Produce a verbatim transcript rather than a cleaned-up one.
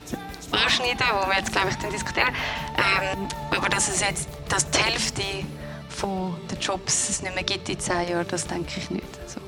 durchschneiden, wo wir jetzt, glaube ich, diskutieren. Ähm, aber dass es jetzt dass die Hälfte von den Jobs es nicht mehr gibt in zehn Jahren, das denke ich nicht. Also.